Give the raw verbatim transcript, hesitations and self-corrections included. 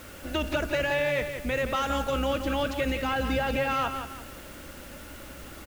दूध करते रहे, मेरे बालों को नोच नोच के निकाल दिया गया।